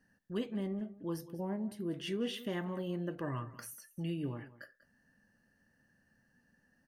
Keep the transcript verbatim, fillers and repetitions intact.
Whitman was born to a Jewish family in the Bronx, New York.